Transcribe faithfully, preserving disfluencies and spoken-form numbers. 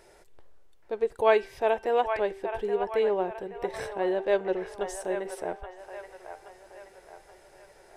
Fe fydd gwaith ar adeiladwaith y prif adeilad yn dechrau o fewn yr wythnosau nesaf.